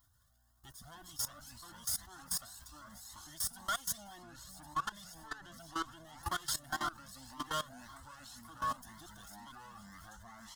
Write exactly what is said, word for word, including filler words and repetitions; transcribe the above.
It's really something pretty strange. It's amazing when the Holy Spirit is involved in the equation, how it is involved in the equation, how to get this.